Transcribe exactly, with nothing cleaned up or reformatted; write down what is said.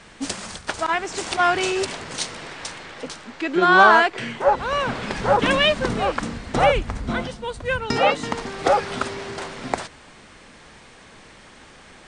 Bye, Mister Floaty. Good, Good luck. luck. Ah, get away from me! Hey, aren't you supposed to be on a leash?